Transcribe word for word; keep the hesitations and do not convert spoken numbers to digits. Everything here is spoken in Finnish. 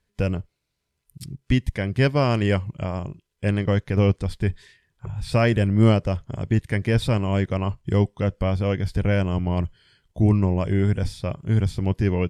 tämän pitkän kevään ja ää, ennen kaikkea toivottavasti säiden myötä ää, pitkän kesän aikana joukkueet pääsee oikeasti reenaamaan kunnolla yhdessä, yhdessä